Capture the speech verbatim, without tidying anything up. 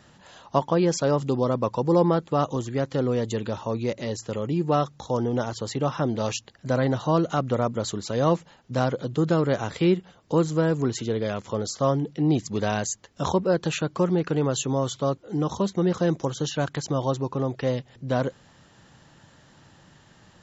آقای سیاف دوباره به کابل آمد و عضویت لوی جرگه های اضطراری و قانون اساسی را هم داشت. در این حال عبدالرب رسول سیاف در دو دور اخیر عضو ولسی جرگه افغانستان نیز بوده است. خب تشکر میکنیم از شما استاد. نخست ما میخوایم پرسش را قسم آغاز بکنم که در